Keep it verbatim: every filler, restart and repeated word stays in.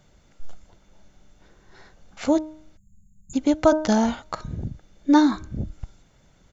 вот тебе подарок на